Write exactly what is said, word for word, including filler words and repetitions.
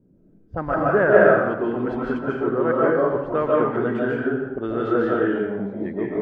Sama idea, bo to umysł też podała, powstała w gabinecie prezesa Jarego Kamińskiego.